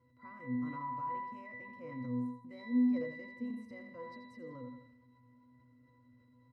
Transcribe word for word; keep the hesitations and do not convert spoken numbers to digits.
Prime on all body care and candles. Then get a fifteen stem bunch of tulip.